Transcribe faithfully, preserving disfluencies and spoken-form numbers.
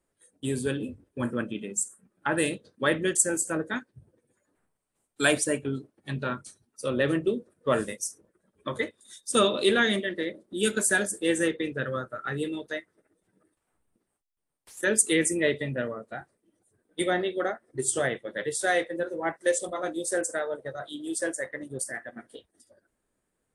Usually one twenty days. అదే white blood cells కనుక life cycle ఎంత? So eleven to twelve days. Okay, so ఇలా ఏంటంటే ఈ యొక్క సెల్స్ ఏజ్ అయిపోయిన తర్వాత అది ఏమవుతాయి? సెల్స్ ఏజింగ్ అయిపోయిన తర్వాత ఇవన్నీ కూడా డిస్ట్రాయ్ అయిపోతాయి. డిస్ట్రాయ్ అయిపోయిన తర్వాత వాటి ప్లేస్ లో మళ్ళీ న్యూ సెల్స్ రావాలి కదా. ఈ న్యూ సెల్స్ ఎక్కడి నుంచి వస్తాయంటే మనకి